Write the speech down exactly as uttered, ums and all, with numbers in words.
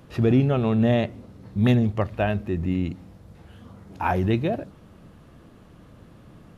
Severino non è meno importante di Heidegger,